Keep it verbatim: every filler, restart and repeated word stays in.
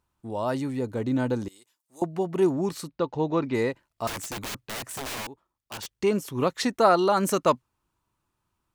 ವಾಯವ್ಯ ಗಡಿನಾಡಲ್ಲಿ ಒಬ್ಬೊಬ್ರೇ ಊರ್ ಸುತ್ತಕ್ ಹೋಗೋರ್ಗೆ ಅಲ್ಲ್ ಸಿಗೋ ಟ್ಯಾಕ್ಸಿಗಳು ಅಷ್ಟೇನ್ ಸುರಕ್ಷಿತ ಅಲ್ಲ ಅನ್ಸತ್ತಪ್.